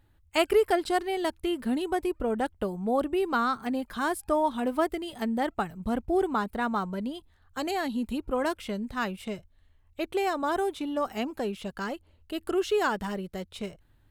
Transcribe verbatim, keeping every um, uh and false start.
એગ્રીકલ્ચરને લગતી ઘણી બધી પ્રોડક્ટો મોરબીમાં અને ખાસ તો હળવદની અંદર પણ ભરપૂર માત્રામાં બની અને અહીંથી પ્રોડક્શન થાય છે એટલે અમારો જિલ્લો એમ કહી શકાય કે કૃષિ આધારિત જ છે.